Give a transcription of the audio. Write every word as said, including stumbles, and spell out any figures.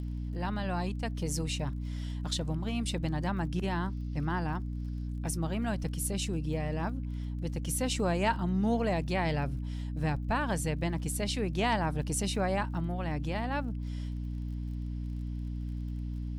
למה לא היית כזושה? עכשיו אומרים שבן אדם מגיע למעלה, אז מראים לו את הכיסא שהוא הגיע אליו, ואת הכיסא שהוא היה אמור להגיע אליו. והפער הזה בין הכיסא שהוא הגיע אליו לכיסא שהוא היה אמור להגיע אליו,